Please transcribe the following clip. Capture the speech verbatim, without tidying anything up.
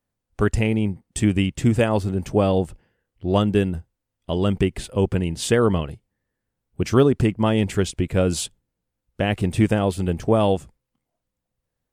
pertaining to the two thousand twelve London Olympics opening ceremony, which really piqued my interest because back in two thousand twelve,